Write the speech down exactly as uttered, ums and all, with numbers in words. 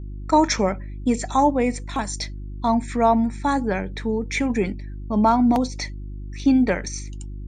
Culture is always passed on from father to children among most Hindus.